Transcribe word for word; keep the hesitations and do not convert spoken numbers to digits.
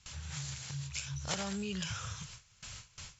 рамиль